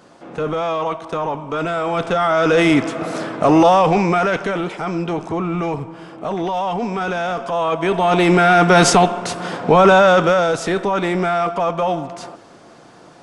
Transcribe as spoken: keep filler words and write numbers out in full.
تباركت ربنا وتعاليت، اللهم لك الحمد كله، اللهم لا قابض لما بسطت ولا باسط لما قبضت.